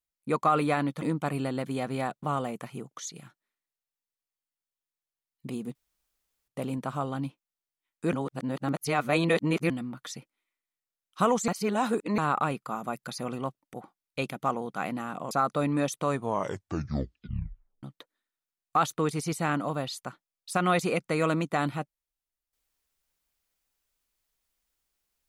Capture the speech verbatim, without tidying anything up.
joka oli jäänyt ympärille leviäviä vaaleita hiuksia. Viivyttelin tahallani. Yrnuutannötämätsiä veinyt nitynemmaksi. Halusi sillä hynnää aikaa, vaikka se oli loppu, eikä paluuta enää ole. Saatoin myös toivoa, että joku astuisi sisään ovesta, sanoisi, ettei ole mitään hätää.